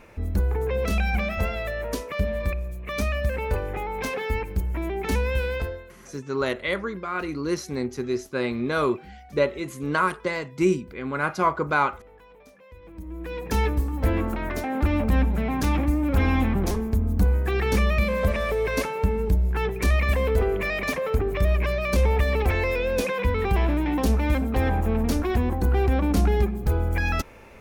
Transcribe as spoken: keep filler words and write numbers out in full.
Is to let everybody listening to this thing know that it's not that deep. And when I talk about